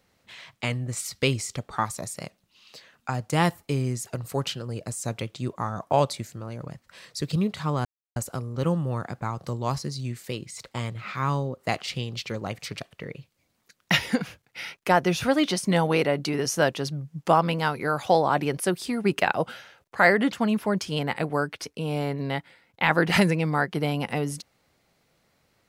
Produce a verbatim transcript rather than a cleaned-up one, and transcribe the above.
and the space to process it. Uh, death is unfortunately a subject you are all too familiar with. So can you tell us a little more about the losses you faced and how that changed your life trajectory? God, there's really just no way to do this without just bumming out your whole audience. So here we go. Prior to twenty fourteen, I worked in advertising and marketing. I was